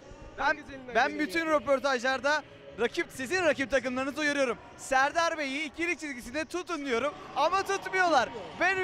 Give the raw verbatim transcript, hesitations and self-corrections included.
Ben, ben bütün röportajlarda rakip sizin rakip takımlarınızı uyarıyorum. Serdar Bey'i ikilik çizgisinde tutun diyorum ama tutmuyorlar. Ben